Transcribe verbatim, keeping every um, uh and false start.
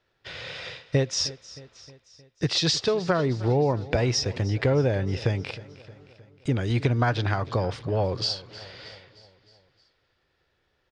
It's it's just still very raw and basic, and you go there and you think, you know, you can imagine how golf was.